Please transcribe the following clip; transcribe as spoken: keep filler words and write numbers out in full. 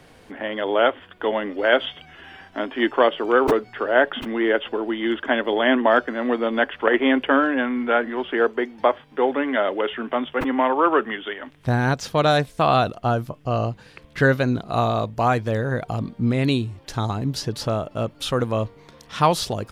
hang a left going west until you cross the railroad tracks, and we that's where we use kind of a landmark, and then we're the next right-hand turn, and uh, you'll see our big buff building, uh, Western Pennsylvania Model Railroad Museum. That's what I thought. I've uh, driven uh, by there um, many times. It's a, a sort of a house-like